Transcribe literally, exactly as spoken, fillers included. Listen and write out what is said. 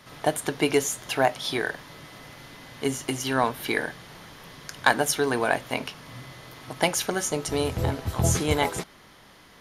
That's the biggest threat here, is, is your own fear. Uh, that's really what I think. Well, thanks for listening to me, and I'll see you next time.